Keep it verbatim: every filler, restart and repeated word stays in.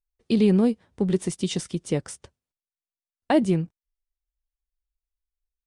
или иной публицистический текст. один.